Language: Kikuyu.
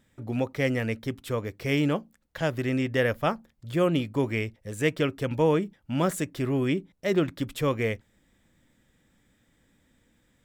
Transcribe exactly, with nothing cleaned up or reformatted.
Ngumo Kenya nĩ Kipchoge Keino, Catherine Ndereba, John Ngugi, Ezekiel Kemboi, Mercy Kirui, Eliud Kipchoge